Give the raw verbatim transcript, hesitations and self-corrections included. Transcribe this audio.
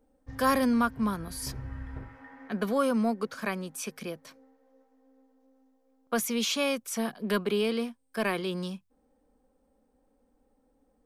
Карен Макманус. Двое могут хранить секрет. Посвящается Габриэле Каролине